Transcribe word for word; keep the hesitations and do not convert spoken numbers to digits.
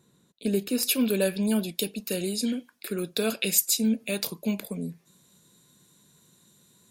Il est question de l'avenir du capitalisme, que l'auteur estime être compromis.